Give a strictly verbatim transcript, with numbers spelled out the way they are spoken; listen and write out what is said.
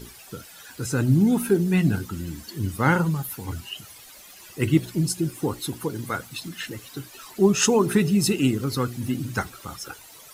dass er nur für Männer glüht, in warmer Freundschaft. Er gibt uns den Vorzug vor dem weiblichen Geschlechte, und schon für diese Ehre sollten wir ihm dankbar sein.